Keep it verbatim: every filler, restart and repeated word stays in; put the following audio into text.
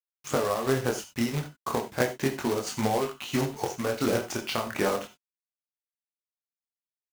Ferrari has been compacted to a small cube of metal at the junkyard.